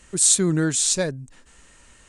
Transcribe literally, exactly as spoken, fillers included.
Sooners said